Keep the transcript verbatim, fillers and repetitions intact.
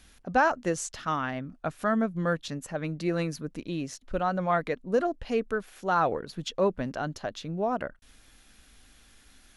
About this time, a firm of merchants having dealings with the East put on the market little paper flowers which opened on touching water.